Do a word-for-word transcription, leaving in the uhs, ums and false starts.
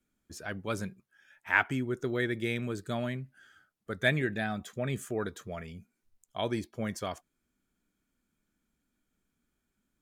I wasn't happy with the way the game was going, but then you're down twenty-four to twenty, all these points off